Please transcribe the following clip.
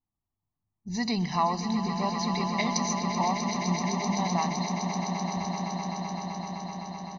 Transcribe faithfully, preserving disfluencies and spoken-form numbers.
Siddinghausen gehört zu den ältesten Orten im Thüringer Land.